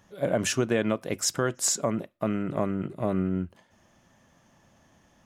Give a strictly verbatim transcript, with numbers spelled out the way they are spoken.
I'm sure they're not experts on on on on